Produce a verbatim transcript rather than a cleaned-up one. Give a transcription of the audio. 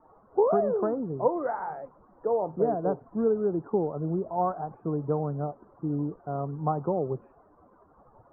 Woo! Pretty crazy. All right. Go on, please. Yeah, that's really, really cool. I mean, we are actually going up to um, my goal, which